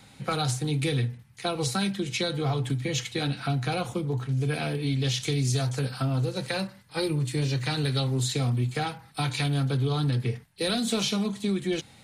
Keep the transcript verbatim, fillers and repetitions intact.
پاراستنی گەلێ کاربستانی تورکیا دو هاوتو پێش کتیان ئەنکارا خۆی بۆ کردنەوەی لەشکری زیاتر ئامادە دەکات ئەگەر وتوێژەکان لەگەڵ رووسیا و ئەمریکا ئاکامیان بەدوان نەبێ. ئێران چوارشەممە کوتی وتوێژ